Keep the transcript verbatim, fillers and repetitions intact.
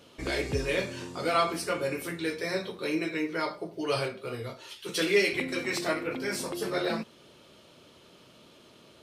Guide दे रहे हैं, अगर आप इसका बेनिफिट लेते हैं तो कहीं ना कहीं पे आपको पूरा हेल्प करेगा। तो चलिए एक एक करके स्टार्ट करते हैं। सबसे पहले हम